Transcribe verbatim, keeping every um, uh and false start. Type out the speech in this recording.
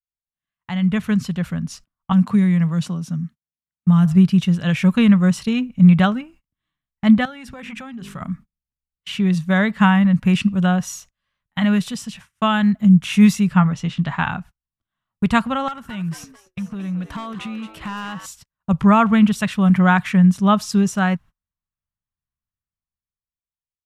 and Indifference to Difference on Queer Universalism. Madhvi teaches at Ashoka University in New Delhi, and Delhi is where she joined us from. She was very kind and patient with us, and it was just such a fun and juicy conversation to have. We talk about a lot of things, including mythology, caste, a broad range of sexual interactions, love, suicide,